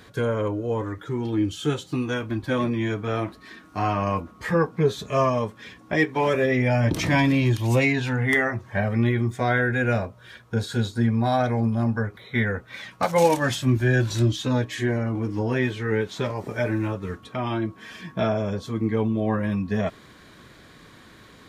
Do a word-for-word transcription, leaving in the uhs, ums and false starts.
The water cooling system that I've been telling you about. Uh, purpose of, I bought a uh, Chinese laser here, haven't even fired it up. This is the model number here. I'll go over some vids and such uh, with the laser itself at another time, uh, so we can go more in depth.